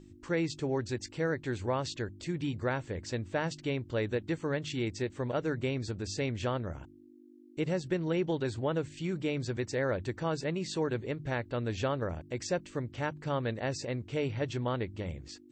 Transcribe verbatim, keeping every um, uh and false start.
praise towards its characters roster, two D graphics and fast gameplay that differentiates it from other games of the same genre. It has been labeled as one of few games of its era to cause any sort of impact on the genre, except from Capcom and S N K hegemonic games.